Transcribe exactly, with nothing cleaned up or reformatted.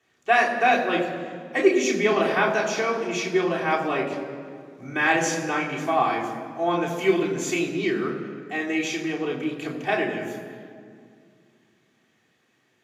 That, that, like, I think you should be able to have that show, and you should be able to have, like, Madison ninety-five on the field in the same year, and they should be able to be competitive.